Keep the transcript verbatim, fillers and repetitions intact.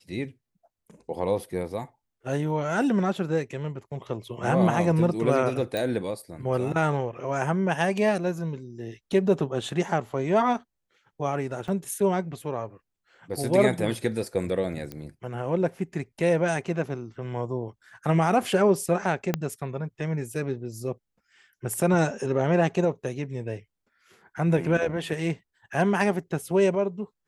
كتير. وخلاص كده صح. ايوه، اقل من عشر دقايق كمان بتكون خلصوا. اهم اه اه، حاجه النار بتفضل ولازم تبقى تفضل تقلب اصلا صح. مولعه نار، واهم حاجه لازم الكبده تبقى شريحه رفيعه وعريضه عشان تستوي معاك بسرعه برضه. بس انت كده ما وبرضه، بتعملش كبده اسكندراني يا زميلي. ما انا هقول لك في تريكايه بقى كده في ال- في الموضوع. انا ما اعرفش قوي الصراحه كبده اسكندراني بتعمل ازاي بالظبط، بس انا اللي بعملها كده وبتعجبني دايما. عندك بقى يا امم. باشا ايه، اهم حاجه في التسويه برضو،